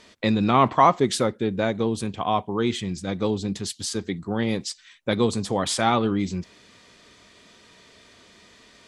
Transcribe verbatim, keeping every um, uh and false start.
In the nonprofit sector, that goes into operations, that goes into specific grants, that goes into our salaries and